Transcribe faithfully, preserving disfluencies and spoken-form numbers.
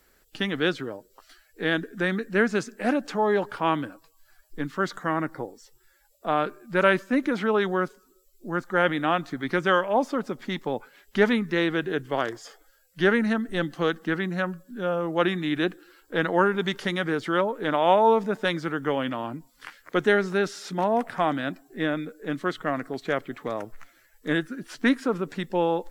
king of Israel. And they, there's this editorial comment in First Chronicles uh, that I think is really worth worth grabbing onto, because there are all sorts of people giving David advice, giving him input, giving him uh, what he needed in order to be king of Israel and all of the things that are going on. But there's this small comment in, in First Chronicles chapter twelve, and it, it speaks of the people